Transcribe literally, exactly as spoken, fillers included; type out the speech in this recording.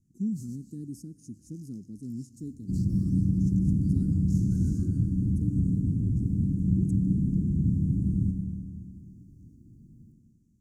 की हांवें त्या दिसाक शिक्षक जावपाचो निश्चय केल्लो आनी शिक्षक जालो तो म्हत्वाचो निर्णय म्हाका जिवनांत खूबच